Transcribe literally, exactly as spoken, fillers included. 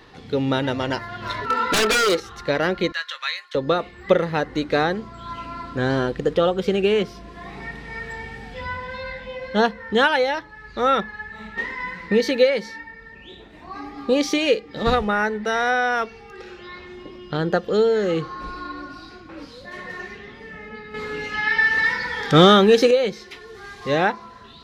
kemana-mana. Nah guys, sekarang kita cobain, coba perhatikan. Nah, kita colok ke sini guys. Nah, nyala ya. Ah, ngisi guys, ngisi. Wah, mantap, mantap, euy. Nah, ngisi guys, ya.